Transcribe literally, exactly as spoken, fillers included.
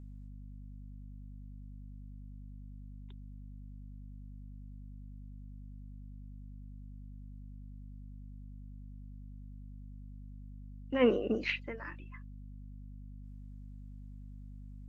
那你你是在哪里呀？